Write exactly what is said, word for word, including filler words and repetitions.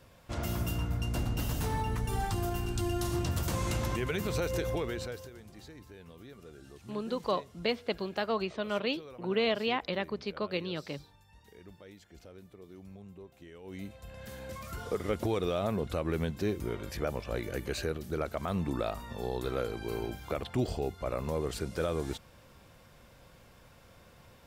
Bienvenidos a este jueves, a este veintiséis de noviembre del dos mil veinte. Munduko beste puntako gizon horri gure herria erakutsiko genioke. En un país que está dentro de un mundo que hoy recuerda notablemente, vamos, hay, hay que ser de la camándula o de la o cartujo para no haberse enterado que